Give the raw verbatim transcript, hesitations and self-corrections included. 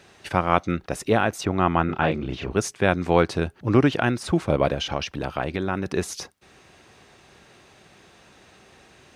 verraten, dass er als junger Mann eigentlich Jurist werden wollte und nur durch einen Zufall bei der Schauspielerei gelandet ist.